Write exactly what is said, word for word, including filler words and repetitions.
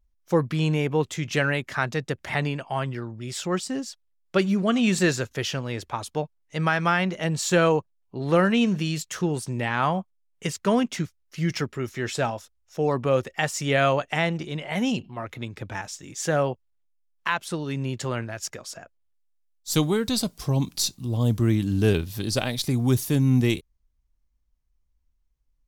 for being able to generate content depending on your resources, but you want to use it as efficiently as possible in my mind. And so learning these tools now is going to future-proof yourself for both S E O and in any marketing capacity. So absolutely need to learn that skill set. So where does a prompt library live? Is it actually within the